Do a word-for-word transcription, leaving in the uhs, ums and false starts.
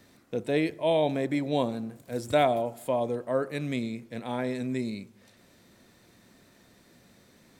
that they all may be one, as thou, Father, art in me, and I in thee,